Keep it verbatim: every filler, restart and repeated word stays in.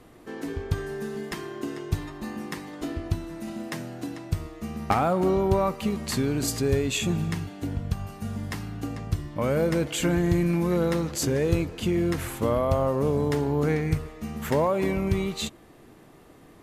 I will walk you to the station where the train will take you far away, for you reach